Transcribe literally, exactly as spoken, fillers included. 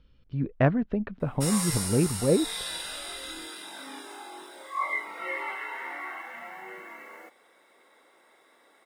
Do you ever think of the home you have laid waste?